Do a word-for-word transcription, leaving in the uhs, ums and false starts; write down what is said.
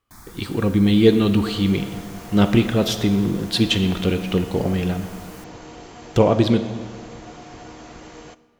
ich urobíme jednoduchými. Napríklad s tým cvičením, ktoré tu toľko omieľam. To, aby sme